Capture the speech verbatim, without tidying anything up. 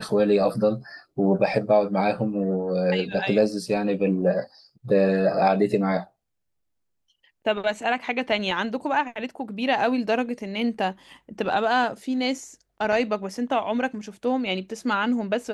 اخوالي افضل، وبحب اقعد معاهم ايوه ايوه. وبتلذذ يعني بال بقعدتي معاهم. طب اسالك حاجه تانية، عندكم بقى عيلتكم كبيره قوي لدرجه ان انت تبقى بقى في ناس قرايبك بس انت عمرك ما شفتهم، يعني بتسمع عنهم بس